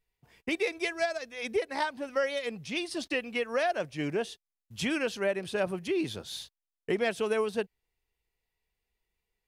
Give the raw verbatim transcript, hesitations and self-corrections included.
He didn't get rid of, it didn't happen to the very end. And Jesus didn't get rid of Judas. Judas rid himself of Jesus. Amen. So there was a